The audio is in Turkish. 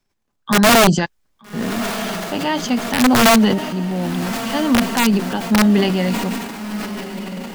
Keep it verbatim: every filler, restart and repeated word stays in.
Anlamayacak. Ve gerçekten de onun dediği gibi oluyor. Kendimi bu kadar yıpratmam bile gerek yok.